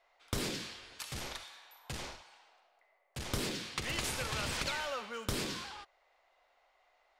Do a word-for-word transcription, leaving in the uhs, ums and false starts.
Mister Rascalo will